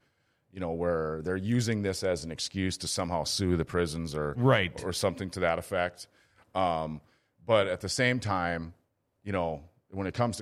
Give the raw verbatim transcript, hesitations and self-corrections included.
you know, where they're using this as an excuse to somehow sue the prisons or right. or something to that effect. Um, but at the same time, you know, when it comes to